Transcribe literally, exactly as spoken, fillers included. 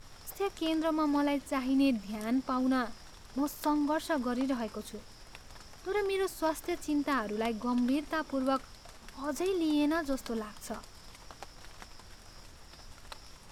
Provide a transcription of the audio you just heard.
स्वास्थ्य केन्द्रमा मलाई चाहिने ध्यान पाउन म सङ्घर्ष गरिरहेको छु, तर मेरो स्वास्थ्य चिन्ताहरूलाई गम्भीरतापूर्वक अझै लिइएन जस्तो लाग्छ।